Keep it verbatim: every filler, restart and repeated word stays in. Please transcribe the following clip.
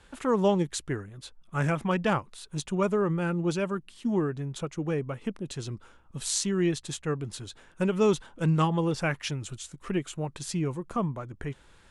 After a long experience, I have my doubts as to whether a man was ever cured in such a way by hypnotism of serious disturbances and of those anomalous actions which the critics want to see overcome by the patient.